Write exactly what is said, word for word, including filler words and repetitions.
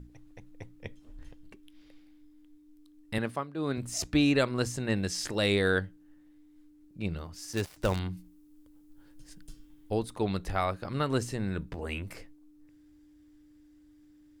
And if I'm doing speed, I'm listening to Slayer, you know, System, old school Metallica. I'm not listening to Blink.